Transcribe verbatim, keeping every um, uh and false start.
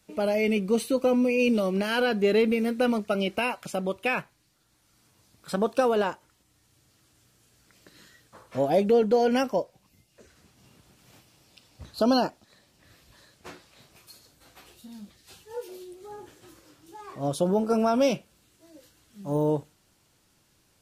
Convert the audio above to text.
Para ini gusto ka mo inom, naara dire din nanta magpangita, kasabot ka. Kasabot ka wala. O ay dol-dol na ko. Sama na. O sumbong kang mami. O